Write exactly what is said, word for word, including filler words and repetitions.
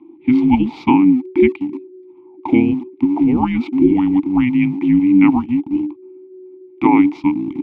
His little son, Picky, called the glorious boy with radiant beauty never equaled, died suddenly.